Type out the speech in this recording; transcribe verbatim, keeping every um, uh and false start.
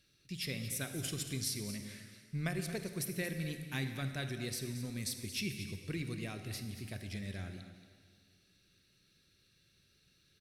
reticenza o sospensione. Ma rispetto a questi termini ha il vantaggio di essere un nome specifico, privo di altri significati generali.